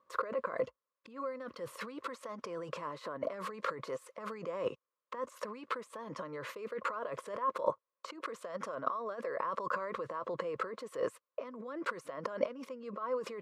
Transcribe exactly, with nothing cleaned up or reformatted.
It's credit card. You earn up to three percent daily cash on every purchase every day. That's three percent on your favorite products at Apple, two percent on all other Apple Card with Apple Pay purchases, and one percent on anything you buy with your